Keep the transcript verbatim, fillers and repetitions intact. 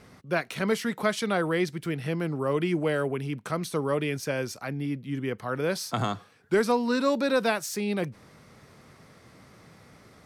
that chemistry question I raised between him and Rhodey, where when he comes to Rhodey and says, I need you to be a part of this, uh-huh. there's a little bit of that scene. Ag-